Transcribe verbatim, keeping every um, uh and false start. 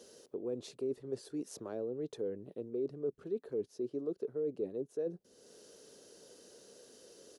But when she gave him a sweet smile in return and made him a pretty curtsy, he looked at her again and said,